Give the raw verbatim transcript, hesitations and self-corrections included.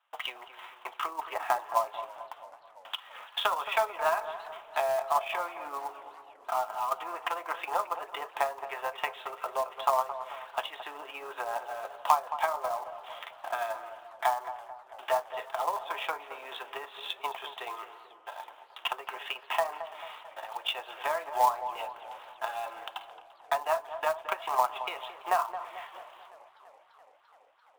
help you improve your handwriting. So I'll show you that. Uh, I'll show you, uh, I'll do the calligraphy not with a dip pen because that takes a, a lot of time. I just do use a, a Pilot Parallel um, and that's it. I'll also show you the use of this interesting uh, calligraphy pen uh, which has a very wide nib um, and that's, that's pretty much it. Now,